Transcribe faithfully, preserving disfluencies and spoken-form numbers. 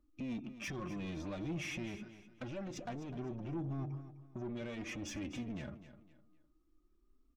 и черные и зловещие, жались они друг к другу в умирающем свете дня.